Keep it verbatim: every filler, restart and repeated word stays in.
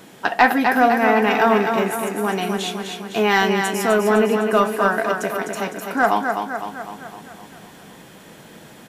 Every curling iron I own is one inch, and so I wanted to go for a different type of curl.